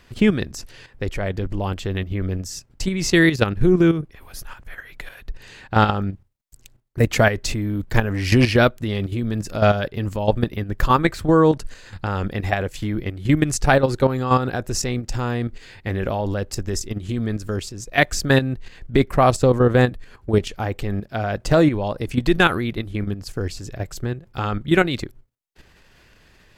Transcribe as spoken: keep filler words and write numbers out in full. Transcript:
Humans. They tried to launch an Inhumans T V series on Hulu. It was not very good. Um, They tried to kind of zhuzh up the Inhumans uh, involvement in the comics world um, and had a few Inhumans titles going on at the same time. And it all led to this Inhumans versus X-Men big crossover event, which I can uh, tell you all, if you did not read Inhumans versus X-Men, um, you don't need to.